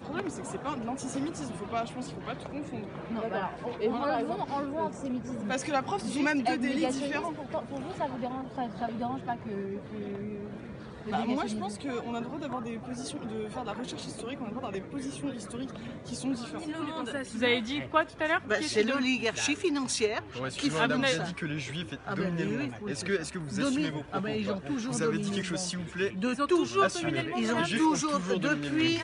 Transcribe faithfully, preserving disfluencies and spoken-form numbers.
Le problème, c'est que c'est pas de l'antisémitisme. Faut pas, je pense qu'il faut pas tout confondre. Non, bah, et enlevons, enlevons antisémitisme. Parce que la preuve, ce sont même deux délits différents. Pour, pour vous, ça vous dérange, ça, ça vous dérange pas que... que... Bah, moi je pense qu'on a le droit d'avoir des positions, de faire de la recherche historique, on a le droit d'avoir des positions historiques qui sont différentes. Vous avez dit quoi tout à l'heure? bah, C'est l'oligarchie financière bon, qui fait madame, ça. Vous avez dit que les juifs ah dominaient le monde. Est-ce que, est-ce que vous assumez vos propos? ah bah, Ils ont toujours Vous avez dit quelque chose s'il vous plaît? De tout. Ils ont toujours, depuis